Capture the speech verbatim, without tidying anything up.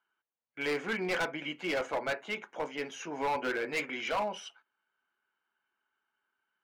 Les vulnérabilités informatiques proviennent souvent de la négligence